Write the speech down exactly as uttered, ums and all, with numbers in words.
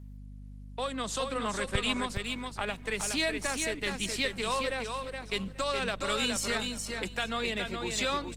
Hoy nosotros, Hoy nosotros nos, referimos nos referimos a las trescientas setenta y siete obras que en toda, en la, toda provincia la provincia están hoy en ejecución.